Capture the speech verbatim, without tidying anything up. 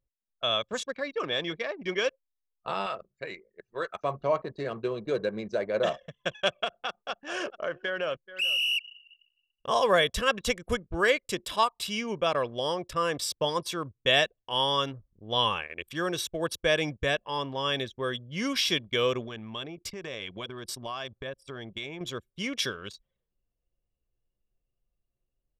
Uh, Chris Rick, how you doing, man? You okay? You doing good? Ah, hey, if we're if I'm talking to you, I'm doing good. That means I got up. All right, fair enough, fair enough. All right, time to take a quick break to talk to you about our longtime sponsor, BetOnline. If you're into sports betting, BetOnline is where you should go to win money today, whether it's live bets during games or futures.